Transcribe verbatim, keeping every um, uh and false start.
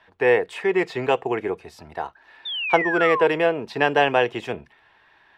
역대 최대 증가폭을 기록했습니다. 한국은행에 따르면 지난달 말 기준